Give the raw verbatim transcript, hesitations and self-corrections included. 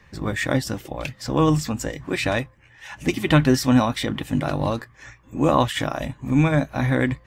We're shy so far. So what will this one say? We're shy. I think if you talk to this one, he'll actually have different dialogue. We're all shy. Remember I heard